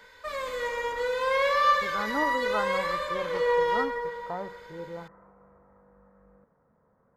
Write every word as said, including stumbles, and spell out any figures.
Ивановы Ивановы, первый сезон, шестая серия.